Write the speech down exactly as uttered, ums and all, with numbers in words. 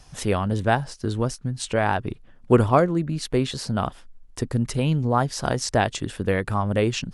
A theon as vast as Westminster Abbey would hardly be spacious enough to contain life-size statues for their accommodation.